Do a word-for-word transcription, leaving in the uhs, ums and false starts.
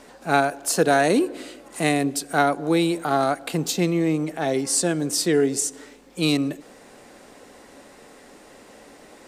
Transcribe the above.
uh, today, and uh, we are continuing a sermon series in